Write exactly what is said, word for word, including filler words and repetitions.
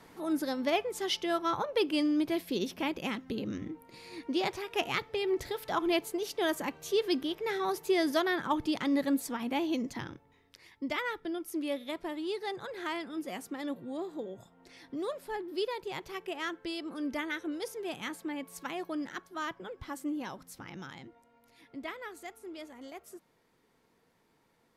unserem Weltenzerstörer und beginnen mit der Fähigkeit Erdbeben. Die Attacke Erdbeben trifft auch jetzt nicht nur das aktive Gegnerhaustier, sondern auch die anderen zwei dahinter. Danach benutzen wir Reparieren und heilen uns erstmal in Ruhe hoch. Nun folgt wieder die Attacke Erdbeben und danach müssen wir erstmal jetzt zwei Runden abwarten und passen hier auch zweimal. Danach setzen wir es ein letztes